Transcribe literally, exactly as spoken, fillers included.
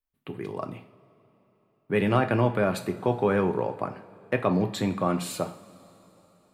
ulottuvillani. Vedin aika nopeasti koko Euroopan, eka mutsin kanssa,